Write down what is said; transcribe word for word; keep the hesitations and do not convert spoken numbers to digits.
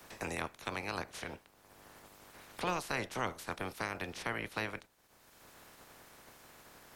in the upcoming election. Class A drugs have been found in cherry-flavored